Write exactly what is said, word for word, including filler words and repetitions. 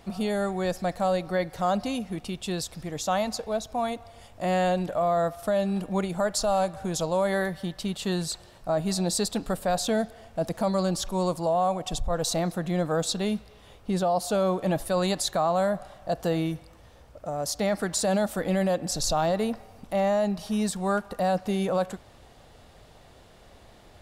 I'm here with my colleague Greg Conti, who teaches computer science at West Point, and our friend Woody Hartzog, who's a lawyer. He teaches, uh, he's an assistant professor at the Cumberland School of Law, which is part of Samford University. He's also an affiliate scholar at the uh, Stanford Center for Internet and Society, and he's worked at the Electric